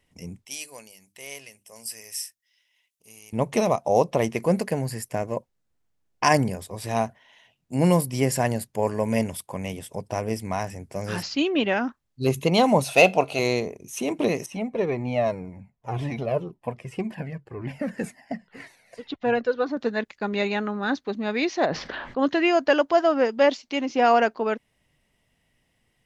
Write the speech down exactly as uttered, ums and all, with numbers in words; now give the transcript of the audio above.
en Tigo ni en Tel, entonces eh, no quedaba otra. Y te cuento que hemos estado años, o sea, unos diez años por lo menos con ellos, o tal vez más. Entonces, Así, mira. les teníamos fe porque siempre, siempre venían a arreglar, porque siempre había problemas. Puchi, pero entonces vas a tener que cambiar ya nomás, pues me avisas. Como te digo, te lo puedo ve- ver si tienes ya ahora cobertura.